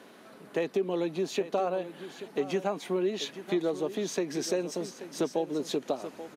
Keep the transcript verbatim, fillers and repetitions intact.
të etimologjisë shqiptare e gjithanshmërisht filozofisë së ekzistencës së popullit shqiptar.